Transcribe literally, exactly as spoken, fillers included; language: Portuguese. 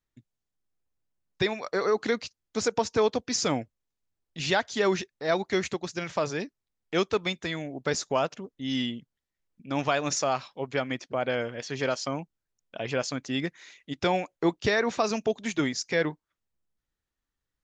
Tem um, eu, eu creio que você possa ter outra opção. Já que é, o- é algo que eu estou considerando fazer, eu também tenho o P S quatro e não vai lançar, obviamente, para essa geração, a geração antiga. Então, eu quero fazer um pouco dos dois. Quero